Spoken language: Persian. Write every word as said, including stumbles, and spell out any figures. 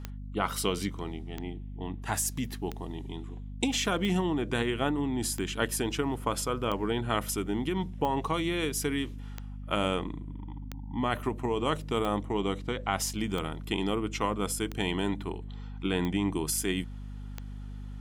یخسازی کنیم، یعنی اون تثبیت بکنیم این رو. این شبیه اونه، دقیقاً اون نیستش. اکسنچر مفصل درباره این حرف زده، میگه بانک‌ها یه سری ماکرو پروداکت دارن، پروداکت‌های اصلی دارن که اینا رو به چهار دسته پیمنت و لندینگ و سیو